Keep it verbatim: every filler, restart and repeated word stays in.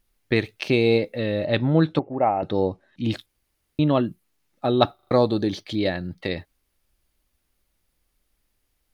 Perché, ehm, è molto curato il fino al all'approdo del cliente.